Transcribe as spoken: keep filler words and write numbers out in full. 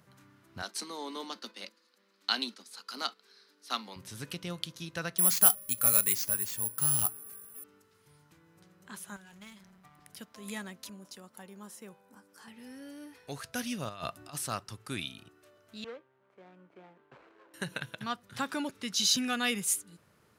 夏のオノマトペ、兄と魚、さんぼん続けてお聞きいただきました。いかがでしたでしょうか。朝がね、ちょっと嫌な気持ちわかりますよ。わかる。お二人は朝得意？いえ、全然全くもって自信がないです。